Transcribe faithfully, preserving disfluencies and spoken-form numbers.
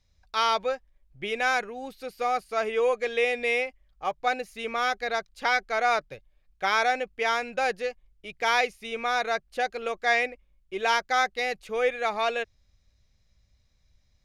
आब बिना रूससँ सहयोग लेने अपन सीमाक रक्षा करत, कारण प्यान्दज इकाइ सीमारक्षक लोकनि इलाकाकेँ छोड़ि रहल।